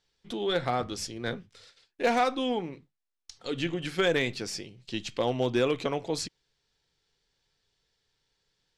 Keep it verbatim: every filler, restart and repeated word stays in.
muito errado, assim, né? Errado, eu digo diferente, assim, que tipo, é um modelo que eu não consigo